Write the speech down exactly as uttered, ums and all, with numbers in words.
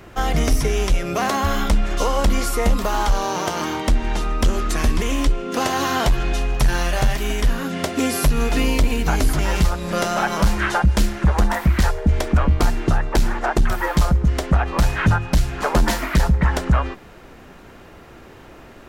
December, oh December, utanipa tararira nisubiri December.